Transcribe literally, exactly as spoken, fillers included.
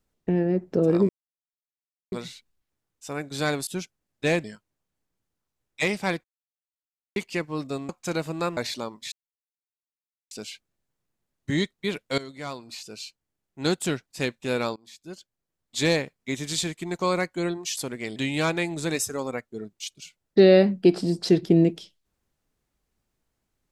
Evet, doğru. Tamamdır. Sana güzel bir sür. D diyor. Eyfel ilk yapıldığında halk tarafından karşılanmıştır. Büyük bir övgü almıştır. Nötr tepkiler almıştır. C. Geçici çirkinlik olarak görülmüş soru geliyor. Dünyanın en güzel eseri olarak görülmüştür. C. Geçici çirkinlik.